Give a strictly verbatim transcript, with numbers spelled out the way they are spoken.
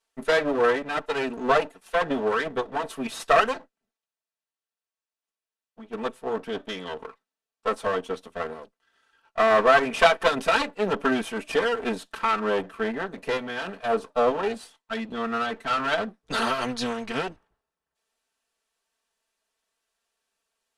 in February. Not that I like February, but once we start it, we can look forward to it being over. That's how I justify that. Uh, riding shotgun tonight in the producer's chair is Conrad Krieger, the K-Man, as always. How you doing tonight, Conrad? Uh, I'm doing good.